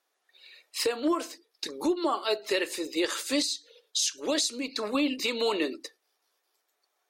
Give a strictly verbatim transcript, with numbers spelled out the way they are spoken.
Tamurt teggumma ad terfed ixef-is seg wasmi i tewwi timunent.